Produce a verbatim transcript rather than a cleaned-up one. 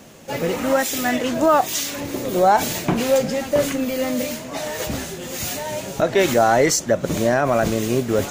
Dua sembilan ribu. Dua. Dua juta sembilan ribu. Oke guys, dapatnya malam ini dua